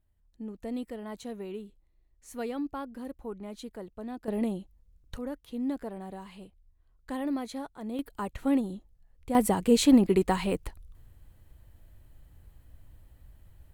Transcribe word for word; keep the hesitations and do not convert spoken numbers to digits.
नूतनीकरणाच्या वेळी स्वयंपाकघर फोडण्याची कल्पना करणे थोडं खिन्न करणारं आहे, कारण माझ्या अनेक आठवणी त्या जागेशी निगडीत आहेत.